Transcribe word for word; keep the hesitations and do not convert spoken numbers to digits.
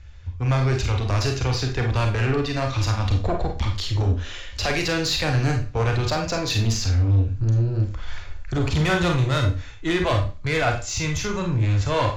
음악을 들어도 낮에 들었을 때보다 멜로디나 가사가 더 콕콕 박히고 자기 전 시간에는 뭐래도 짱짱 재밌어요. 음. 그리고 김현정님은 일 번 매일 아침 출근을 위해서